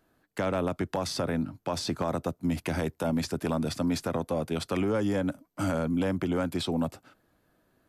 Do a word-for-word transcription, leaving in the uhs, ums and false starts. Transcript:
käydään läpi passarin passikartat, mihinkä heittää, mistä tilanteesta, mistä rotaatiosta. Lyöjien lempilyöntisuunnat